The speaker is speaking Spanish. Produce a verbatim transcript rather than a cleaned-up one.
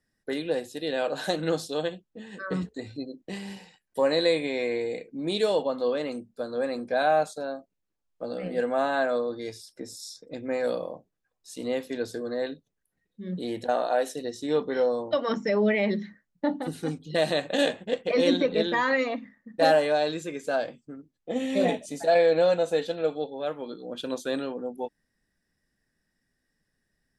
Películas de serie, la verdad, no soy. Ah, Este, ponele que miro cuando ven en, cuando ven en casa, cuando mi sí. hermano, que es, que es, es medio cinéfilo según él, Mm. y ta- a veces le sigo, pero Como según él. Él él, dice que él, sabe. claro, ahí va, él dice que sabe. Claro. Si sabe o no, no sé, yo no lo puedo jugar porque como yo no sé, no, no puedo.